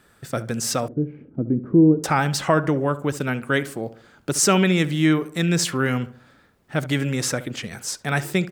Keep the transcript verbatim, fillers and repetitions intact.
If I've been selfish, I've been cruel at times, hard to work with and ungrateful, but so many of you in this room have given me a second chance. And I think